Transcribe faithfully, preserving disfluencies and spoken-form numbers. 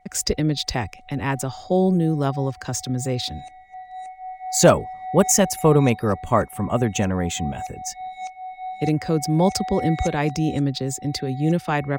text-to-image tech and adds a whole new level of customization. So, what sets PhotoMaker apart from other generation methods? It encodes multiple input I D images into a unified representation